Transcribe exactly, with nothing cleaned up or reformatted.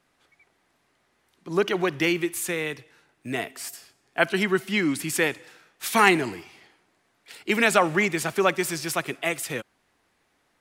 But look at what David said next. After he refused, he said, finally. Even as I read this, I feel like this is just like an exhale.